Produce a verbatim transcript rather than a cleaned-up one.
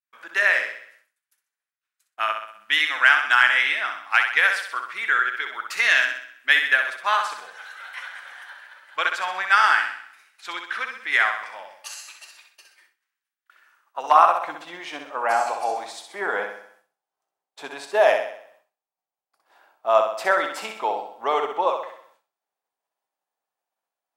of the day. Uh, being around nine a.m. I guess for Peter, if it were ten, maybe that was possible. But it's only nine, so it couldn't be alcohol. A lot of confusion around the Holy Spirit to this day. Uh, Terry Teakle wrote a book